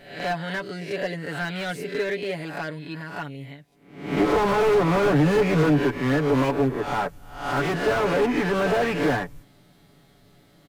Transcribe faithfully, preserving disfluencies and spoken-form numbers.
क्या होना पॉलिटिकल इंतजामिया और सिक्योरिटी एहलकारों की नाकामी है। तो हमारे हमारा जिंदगी बन चुकी है दिमागों के साथ, आगे क्या वही की जिम्मेदारी क्या है।